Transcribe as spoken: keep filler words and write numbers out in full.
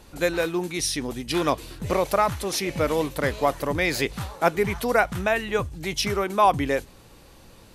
del lunghissimo digiuno protrattosi per oltre quattro mesi, addirittura meglio di Ciro Immobile,